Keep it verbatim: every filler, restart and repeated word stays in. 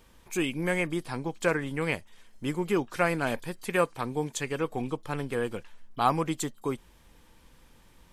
주 익명의 미 당국자를 인용해 미국이 우크라이나에 패트리엇 방공체계를 공급하는 계획을 마무리 짓고 있다.